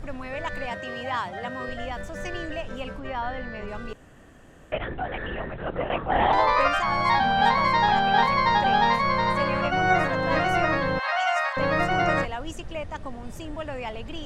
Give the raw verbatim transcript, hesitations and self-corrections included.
Promueve la creatividad, la movilidad sostenible y el cuidado del medio ambiente. kilómetros de recuadrado pensados como un espacio para que nos encontremos, celebremos nuestra tradición y disfrutemos juntos de la bicicleta como un símbolo de alegría.